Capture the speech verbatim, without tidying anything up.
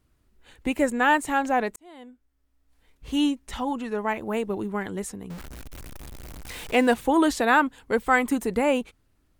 Because nine times out of ten, he told you the right way, but we weren't listening. And the foolish that I'm referring to today